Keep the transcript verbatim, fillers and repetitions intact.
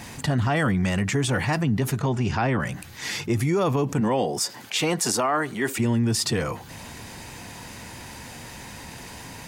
Ton hiring managers are having difficulty hiring. If you have open roles, chances are you're feeling this too.